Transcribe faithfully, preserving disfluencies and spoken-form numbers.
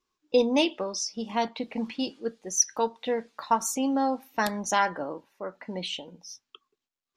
In Naples he had to compete with the sculptor Cosimo Fanzago for commissions.